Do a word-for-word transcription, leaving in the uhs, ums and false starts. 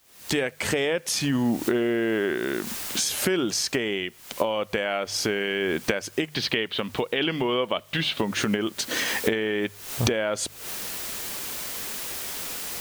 der kreative øh, fællesskab og deres, øh, deres ægteskab, som på alle måder var dysfunktionelt. Øh, deres